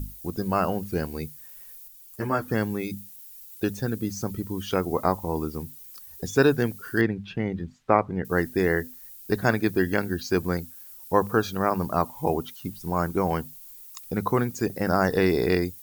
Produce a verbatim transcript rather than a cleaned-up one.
within my own family. In my family, there tend to be some people who struggle with alcoholism. Instead of them creating change and stopping it right there, they kind of give their younger sibling or a person around them alcohol, which keeps the line going. And according to N I A A,